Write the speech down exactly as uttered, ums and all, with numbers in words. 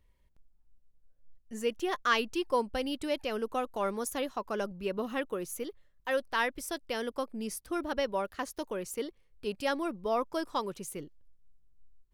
যেতিয়া I T কোম্পানীটোৱে তেওঁলোকৰ কৰ্মচাৰীসকলক ব্যৱহাৰ কৰিছিল আৰু তাৰ পিছত তেওঁলোকক নিষ্ঠুৰভাৱে বৰ্খাস্ত কৰিছিল তেতিয়া মোৰ বৰকৈ খং উঠিছিল।